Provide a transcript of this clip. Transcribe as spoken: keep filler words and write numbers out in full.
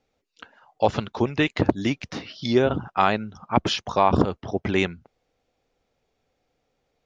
Offenkundig liegt hier ein Abspracheproblem.